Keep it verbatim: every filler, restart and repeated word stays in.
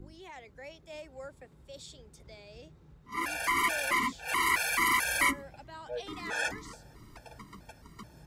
We had a great day worth of fishing today. We fished for about eight hours.